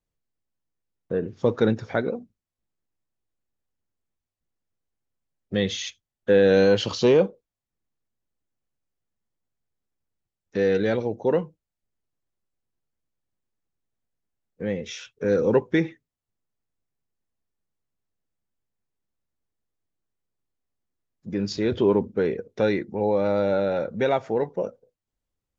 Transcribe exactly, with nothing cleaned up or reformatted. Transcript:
حلو. فكر انت في حاجة. ماشي. آه شخصية. آه ليها علاقة بالكورة. ماشي. آه أوروبي. جنسيته أوروبية. طيب هو بيلعب في أوروبا؟